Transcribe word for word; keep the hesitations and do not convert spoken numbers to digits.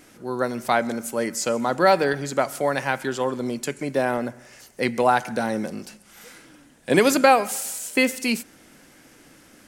we're running five minutes late. So my brother, who's about four and a half years older than me, took me down a Black Diamond. And it was about fifty